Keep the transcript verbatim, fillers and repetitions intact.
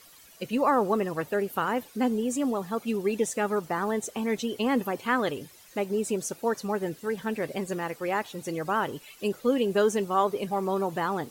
If you are a woman over thirty-five, magnesium will help you rediscover balance, energy, and vitality. Magnesium supports more than three hundred enzymatic reactions in your body, including those involved in hormonal balance.